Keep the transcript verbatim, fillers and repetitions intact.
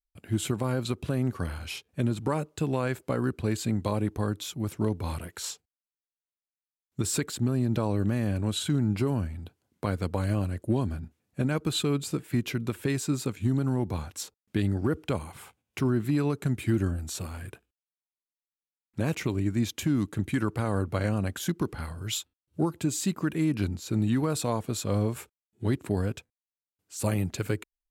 who survives a plane crash and is brought to life by replacing body parts with robotics. The Six Million Dollar Man was soon joined by The Bionic Woman in episodes that featured the faces of human robots being ripped off to reveal a computer inside. Naturally, these two computer-powered bionic superpowers worked as secret agents in the U S office of, wait for it, Scientific